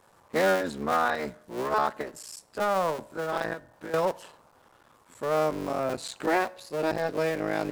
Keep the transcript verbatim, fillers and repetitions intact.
Here is my rocket stove that I have built from uh, scraps that I had laying around